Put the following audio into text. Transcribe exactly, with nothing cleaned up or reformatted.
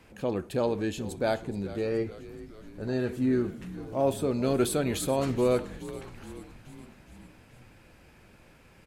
color televisions back in the day. And then if you also notice on your songbook,